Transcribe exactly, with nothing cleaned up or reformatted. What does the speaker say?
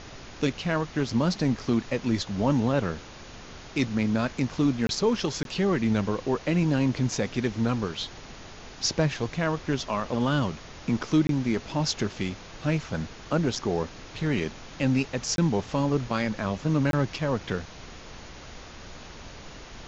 The characters must include at least one letter. It may not include your social security number or any nine consecutive numbers. Special characters are allowed, including the apostrophe, hyphen, underscore, period, and the at symbol followed by an alphanumeric character.